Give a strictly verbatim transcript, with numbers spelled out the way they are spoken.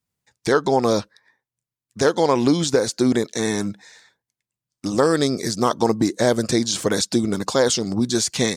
they're gonna they're gonna lose that student, and learning is not going to be advantageous for that student in the classroom. We just can't